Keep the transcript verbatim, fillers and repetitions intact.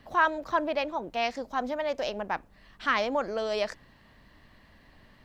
ความคอนฟิเดนซ์ของแกคือความเชื่อมั่นในตัวเองมันแบบหายไปหมดเลยอะ